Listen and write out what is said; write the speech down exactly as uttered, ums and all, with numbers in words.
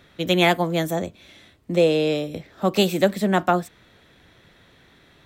Y tenía la confianza de, de ok, si tengo que hacer una pausa.